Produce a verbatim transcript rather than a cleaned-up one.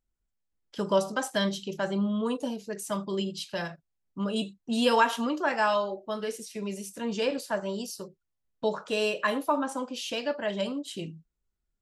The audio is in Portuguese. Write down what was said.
que eu gosto bastante, que fazem muita reflexão política, e, e eu acho muito legal quando esses filmes estrangeiros fazem isso, porque a informação que chega pra gente